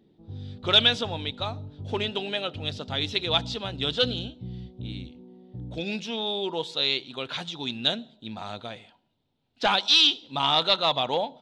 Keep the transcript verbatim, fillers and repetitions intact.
그러면서 뭡니까? 혼인동맹을 통해서 다윗에게 왔지만 여전히 이 공주로서의 이걸 가지고 있는 이 마아가예요. 자, 이 마아가가 바로